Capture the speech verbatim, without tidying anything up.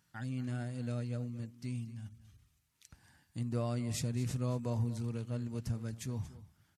عینا الی یوم الدین. این دعای شریف را با حضور قلب و توجه